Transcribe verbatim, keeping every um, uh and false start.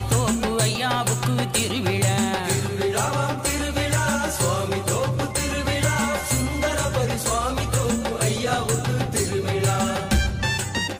தோப்பு ஐயாவுக்கு திருவிழா திருவிழாவாம் திருவிழா சுவாமி தோப்பு திருவிழா சுந்தரபரி சுவாமி தோப்பு ஐயாவுக்கு திருவிழா